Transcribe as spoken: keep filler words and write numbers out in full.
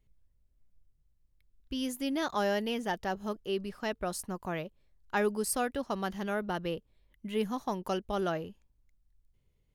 পিছদিনা অয়নে জাটাভক এই বিষয়ে প্ৰশ্ন কৰে আৰু গোচৰটো সমাধানৰ বাবে দৃঢ়সংকল্প লয়।